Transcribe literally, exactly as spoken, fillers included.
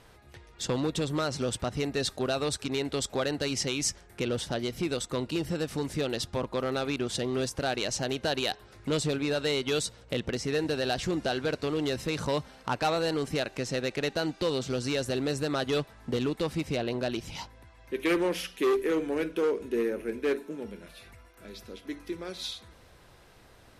Son muchos más los pacientes curados, quinientos cuarenta y seis, que los fallecidos, con quince defunciones por coronavirus en nuestra área sanitaria. No se olvida de ellos. El presidente de la Xunta, Alberto Núñez Feijóo, acaba de anunciar que se decretan todos los días del mes de mayo de luto oficial en Galicia. E creemos que é un momento de render un homenaxe a estas víctimas.